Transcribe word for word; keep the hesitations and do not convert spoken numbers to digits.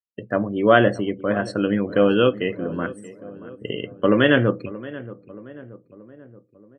estamos igual, así que podés hacer lo mismo que hago yo, que es lo más, eh, por lo menos lo que